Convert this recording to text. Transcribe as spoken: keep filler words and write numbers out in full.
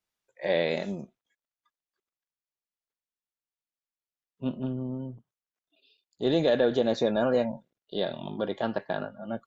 And mm-mm. Jadi nggak ada ujian nasional yang yang memberikan tekanan anak